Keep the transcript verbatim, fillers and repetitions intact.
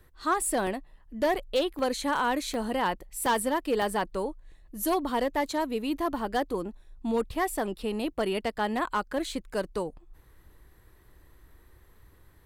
हा सण दर एक वर्षाआड शहरात साजरा केला जातो, जो भारताच्या विविध भागातून मोठ्या संख्येने पर्यटकांना आकर्षित करतो.